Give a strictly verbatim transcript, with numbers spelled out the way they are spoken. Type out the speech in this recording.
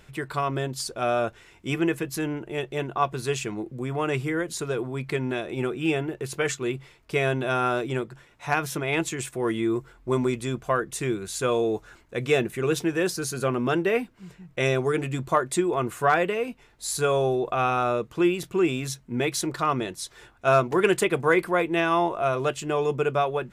Your comments, uh, even if it's in, in, in opposition, we want to hear it so that we can, uh, you know, Ian especially can, uh, you know, have some answers for you when we do part two. So again, if you're listening to this, this is on a Monday, mm-hmm. and we're going to do part two on Friday. So uh, please, please make some comments. Um, we're going to take a break right now, uh, let you know a little bit about what